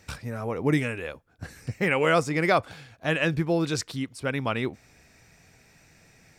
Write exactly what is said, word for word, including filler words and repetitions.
you know, what, what are you going to do? You know, where else are you going to go? And, and people will just keep spending money.